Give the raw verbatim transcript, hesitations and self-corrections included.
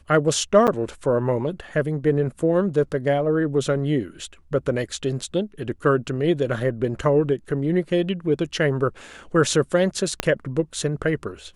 I was startled for a moment, having been informed that the gallery was unused, but the next instant it occurred to me that I had been told it communicated with a chamber where Sir Francis kept books and papers.